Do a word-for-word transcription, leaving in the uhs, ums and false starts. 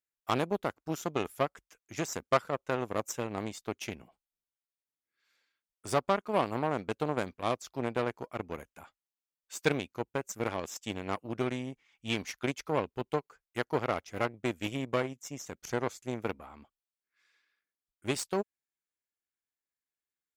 A nebo tak působil fakt, že se pachatel vracel na místo činu. Zaparkoval na malém betonovém plácku nedaleko arboreta. Strmý kopec vrhal stín na údolí, jímž kličkoval potok jako hráč rugby vyhýbající se přerostlým vrbám. Vystoup